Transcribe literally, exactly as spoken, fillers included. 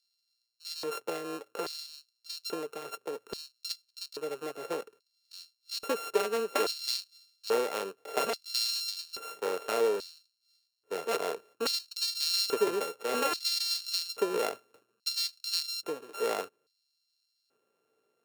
and in the gospel that I've never heard. Studying for and for following yeah. Yeah.